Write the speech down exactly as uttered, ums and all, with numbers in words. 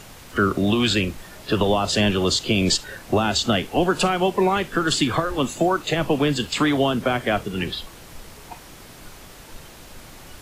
after losing to the Los Angeles Kings last night. Overtime open line, courtesy Heartland Ford. Tampa wins at three one. Back after the news.